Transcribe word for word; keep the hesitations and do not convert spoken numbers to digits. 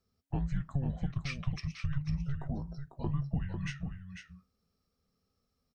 Mam wielką ochotę przytoczyć jeden przykład, ale boję się.